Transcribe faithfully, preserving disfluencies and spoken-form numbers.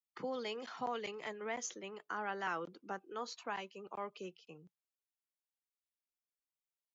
Pulling, hauling and wrestling are allowed, but no striking or kicking.